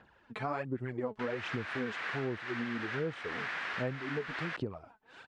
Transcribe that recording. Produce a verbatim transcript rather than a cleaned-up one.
kind between the operation of first cause with the universal and the particular.